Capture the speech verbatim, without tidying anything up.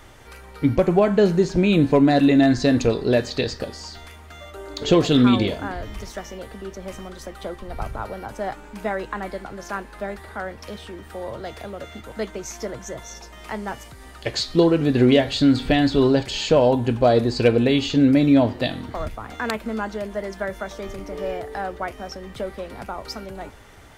But what does this mean for Madeline and Central? Let's discuss. Social how, media. Uh, distressing it could be to hear someone just like joking about that when that's a very, and I didn't understand, very current issue for like a lot of people. Like they still exist, and that's exploded with reactions. Fans were left shocked by this revelation, many of them horrifying. And I can imagine that it's very frustrating to hear a white person joking about something like